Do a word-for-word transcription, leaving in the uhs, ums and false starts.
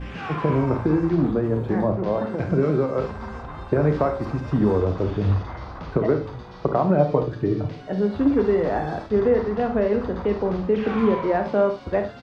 Så kan hun have fede jul med hjem til mig. Og det var så, det har ikke faktisk de sidste ti år i hvert fald. Så hvem? Hvor gamle er folk, der skater? Altså jeg synes jo, det er, det er, jo det, det er derfor, jeg elsker skateboarding. Det er fordi, at det er så bredt.